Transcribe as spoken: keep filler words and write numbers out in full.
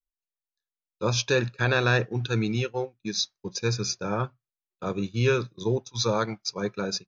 Das stellt keinerlei Unterminierung dieses Prozesses dar, da wir hier sozusagen zweigleisig